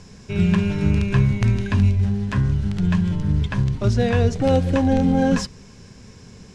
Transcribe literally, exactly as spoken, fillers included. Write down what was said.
'Cause there's nothing in this